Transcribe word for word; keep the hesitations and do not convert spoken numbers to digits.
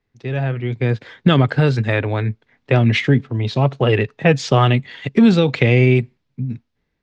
Did I have a Dreamcast? No, my cousin had one down the street from me, so I played it. Had Sonic. It was okay.